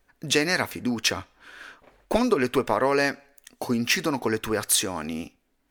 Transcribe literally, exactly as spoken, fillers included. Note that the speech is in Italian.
genera fiducia. Quando le tue parole coincidono con le tue azioni,